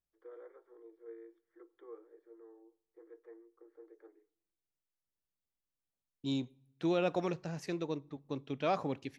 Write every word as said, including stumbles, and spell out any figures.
Toda la razón, eso es fluctúa, eso no siempre está en constante cambio. ¿Y tú ahora cómo lo estás haciendo con tu, con tu trabajo? Porque